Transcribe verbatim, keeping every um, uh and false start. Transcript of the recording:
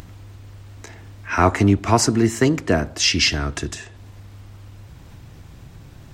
"How can you possibly think that?" she shouted.